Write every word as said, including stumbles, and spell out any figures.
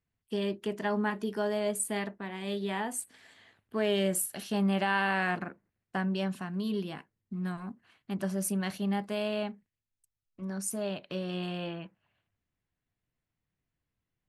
qué, qué traumático debe ser para ellas, pues generar también familia, ¿no? Entonces imagínate, no sé, eh,